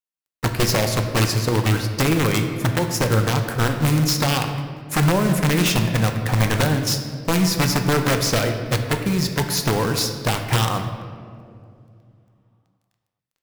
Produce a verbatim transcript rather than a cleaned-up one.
Bookcase also places orders daily for books that are not currently in stock. For more information and upcoming events, please visit their website at bookies bookstores dot com.